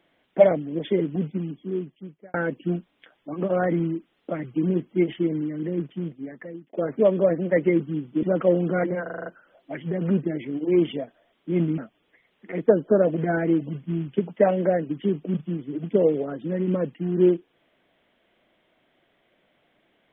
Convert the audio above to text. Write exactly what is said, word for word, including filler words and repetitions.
paramhosha yekuti musi wechitatu vanga vari pademonstration yanga ichinzi yakaitwa asi vanga vasingachaiti vakaungana vachida kuita zviwezha yenhema ikaisazotaura kudare kuti chekutanga ndechekuti zviri kutaurwa hazvina nematuro